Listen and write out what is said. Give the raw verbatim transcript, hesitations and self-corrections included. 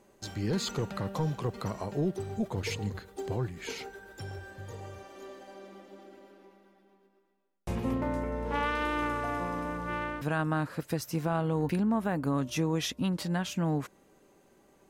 sbs.com.au ukośnik Polish. W ramach festiwalu filmowego Jewish International